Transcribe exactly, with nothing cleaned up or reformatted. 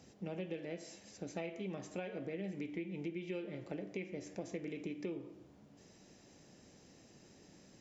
Nevertheless, society must strike a balance between individual and collective responsibility too.